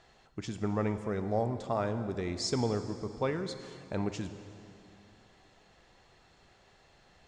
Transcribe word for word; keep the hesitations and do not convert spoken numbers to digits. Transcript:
which has been running for a long time with a similar group of players, and which is